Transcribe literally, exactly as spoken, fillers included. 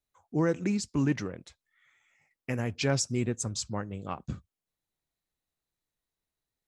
or at least belligerent, and I just needed some smartening up.